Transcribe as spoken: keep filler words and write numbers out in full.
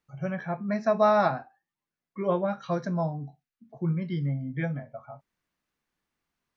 ขอโทษนะครับ ไม่ทราบว่า กลัวว่าเขาจะมองคุณไม่ดีในเรื่องไหนเหรอครับ?